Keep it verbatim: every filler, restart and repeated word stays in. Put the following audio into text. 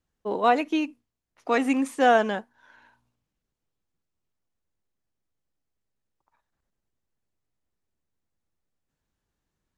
Olha que coisa insana.